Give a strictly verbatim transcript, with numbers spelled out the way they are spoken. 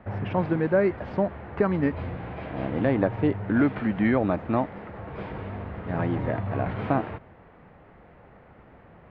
Ses chances de médaille sont terminées. Et là, il a fait le plus dur maintenant. Il arrive à la fin